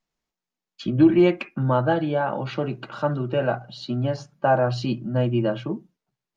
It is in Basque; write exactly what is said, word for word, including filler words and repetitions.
Txindurriek madaria osorik jan dutela sinestarazi nahi didazu?